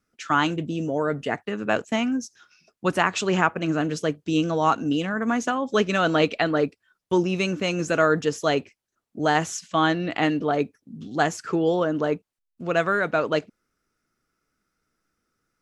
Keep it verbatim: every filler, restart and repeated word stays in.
trying to be more objective about things. What's actually happening is I'm just like being a lot meaner to myself, like, you know, and like, and like believing things that are just like less fun and like less cool and like whatever about like